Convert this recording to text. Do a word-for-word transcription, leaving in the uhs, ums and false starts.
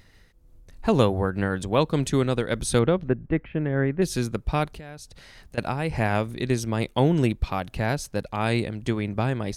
Hello, word nerds. Welcome to another episode of The Dictionary. This is the podcast that I have. It is my only podcast that I am doing by myself.